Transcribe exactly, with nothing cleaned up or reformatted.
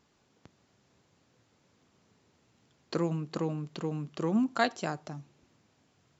трум трум трум трум котята